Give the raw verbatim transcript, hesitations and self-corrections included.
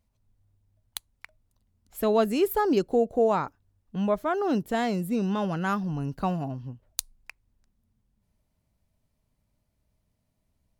Sɛ wɔdze isam yɛ kookoo a, mbɔfra no ntaa ndzi mma wɔn ahom nka wɔn ho.